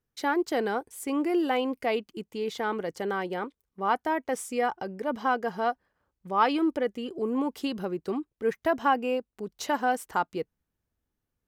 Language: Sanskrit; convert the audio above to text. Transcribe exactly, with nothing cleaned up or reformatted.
काञ्चन सिङ्गल् लैन् कैट् इत्येषां रचनायां, वाताटस्य अग्रभागः वायुं प्रति उन्मुखी भवितुं, पृष्ठभागे पुच्छः स्थाप्यते।